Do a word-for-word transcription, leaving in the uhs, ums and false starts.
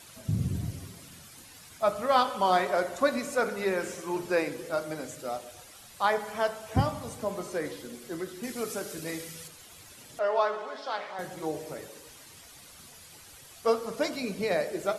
Uh, throughout my uh, twenty-seven years as an ordained uh, minister, I've had countless conversations in which people have said to me, oh, I wish I had your faith. But the thinking here is that